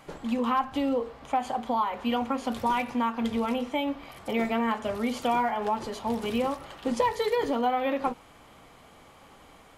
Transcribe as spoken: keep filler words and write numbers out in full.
you have to press apply. If you don't press apply, it's not going to do anything, and you're going to have to restart and watch this whole video. It's actually good, so then I'm going to come.